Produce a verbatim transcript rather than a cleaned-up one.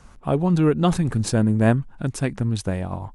I wonder at nothing concerning them, and take them as they are.